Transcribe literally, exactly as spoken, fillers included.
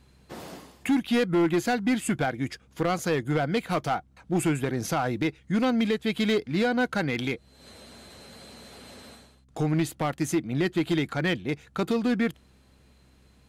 Türkiye bölgesel bir süper güç. Fransa'ya güvenmek hata. Bu sözlerin sahibi Yunan milletvekili Liana Kanelli. Komünist Partisi milletvekili Kanelli katıldığı bir